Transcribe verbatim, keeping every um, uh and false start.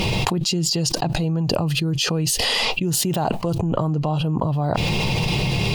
which is just a payment of your choice. You'll see that button on the bottom of our